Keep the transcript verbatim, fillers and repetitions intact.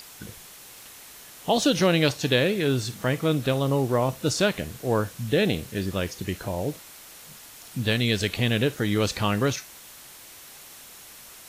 Also joining us today is Franklin Delano Roth the Second, or Denny as he likes to be called. Denny is a candidate for U S Congress